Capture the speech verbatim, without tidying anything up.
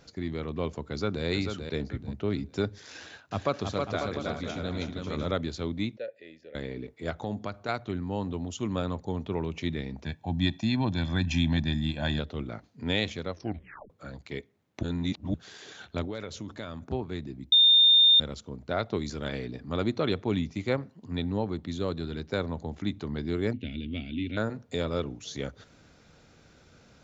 scrive Rodolfo Casadei su tempi punto it, ha fatto saltare l'avvicinamento tra l'Arabia Saudita e Israele e ha compattato il mondo musulmano contro l'Occidente, obiettivo del regime degli Ayatollah. Ne esce rafforzato anche la guerra sul campo, vede era scontato Israele, ma la vittoria politica nel nuovo episodio dell'eterno conflitto medio orientale va all'Iran e alla Russia.